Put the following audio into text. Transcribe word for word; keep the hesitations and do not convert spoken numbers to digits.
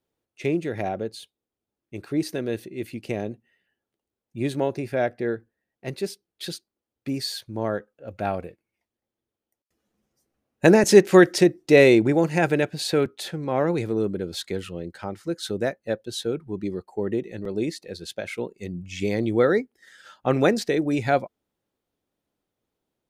change your habits, increase them if if you can, use multi-factor, and just just be smart about it. And that's it for today. We won't have an episode tomorrow. We have a little bit of a scheduling conflict, so that episode will be recorded and released as a special in January. On Wednesday, we have